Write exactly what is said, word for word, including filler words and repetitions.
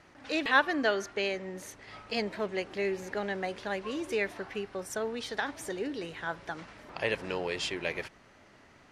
If having those bins in public loos is going to make life easier for people, so we should absolutely have them. I'd have no issue, like if